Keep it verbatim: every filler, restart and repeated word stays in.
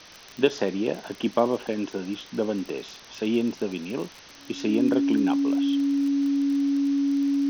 De sèrie, equipava frens de disc davanters, seients de vinil i seient reclinables.